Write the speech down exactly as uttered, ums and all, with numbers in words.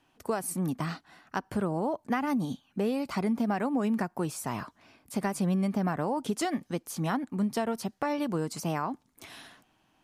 듣고 왔습니다. 앞으로 나란히 매일 다른 테마로 모임 갖고 있어요. 제가 재밌는 테마로 기준 외치면 문자로 재빨리 모여주세요.